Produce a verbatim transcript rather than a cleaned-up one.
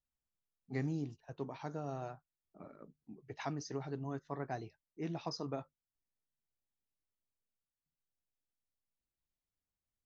جميل، هتبقى حاجة آه، بتحمس الواحد ان هو يتفرج عليها. ايه اللي حصل بقى؟